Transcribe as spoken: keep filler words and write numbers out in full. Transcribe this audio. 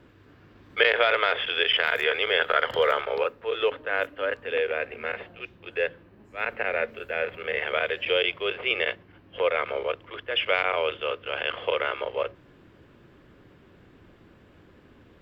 محور مسعود شهریانی محور خرم‌آباد پل‌دختر تا اطلاع بعدی مسدود بوده و تردد از محور جایگزین خرم‌آباد کوهتش و آزادراه خرم‌آباد.